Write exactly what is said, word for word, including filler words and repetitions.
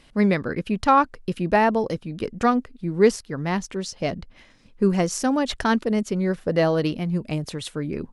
Remember, if you talk, if you babble, if you get drunk, you risk your master's head, who has so much confidence in your fidelity and who answers for you.